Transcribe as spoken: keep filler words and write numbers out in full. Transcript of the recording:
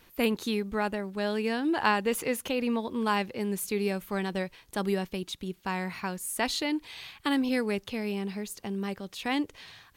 Thank you, Brother William. Uh, this is Katie Moulton live in the studio for another W F H B Firehouse session, and I'm here with Carrie Ann Hurst and Michael Trent.